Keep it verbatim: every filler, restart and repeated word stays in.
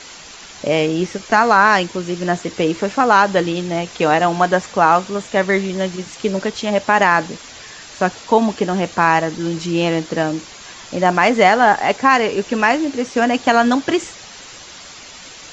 É, isso tá lá, inclusive na C P I foi falado ali, né, que era uma das cláusulas que a Virgínia disse que nunca tinha reparado. Só que como que não repara do dinheiro entrando? Ainda mais ela, é, cara, o que mais me impressiona é que ela não precisa